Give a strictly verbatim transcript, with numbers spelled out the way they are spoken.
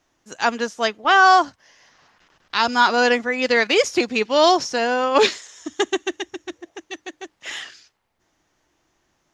I'm just like, well, I'm not voting for either of these two people, so